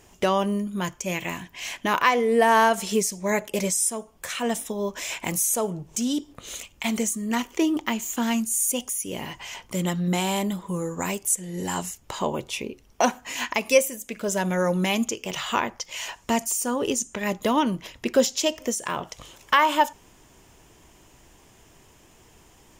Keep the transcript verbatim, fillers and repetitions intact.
Don Matera. Now, I love his work. It is so colorful and so deep. And there's nothing I find sexier than a man who writes love poetry. Uh, I guess it's because I'm a romantic at heart. But so is Bra Don. Because check this out. I have